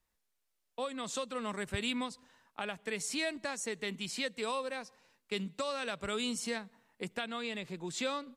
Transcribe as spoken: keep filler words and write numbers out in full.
Hoy nosotros nos referimos a las trescientas setenta y siete obras que en toda la provincia están hoy en ejecución